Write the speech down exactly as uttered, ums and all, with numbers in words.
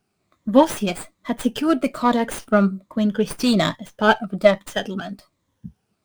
Vossius had secured the codex from Queen Christina as part of a debt settlement.